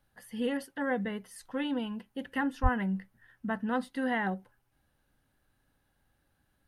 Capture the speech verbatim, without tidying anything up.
As he hears a rabbit screaming, it comes running, but not to help.